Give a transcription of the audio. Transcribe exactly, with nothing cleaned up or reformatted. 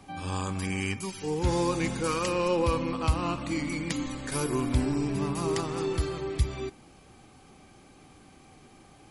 Panginoon, ikaw ang aking karunungan.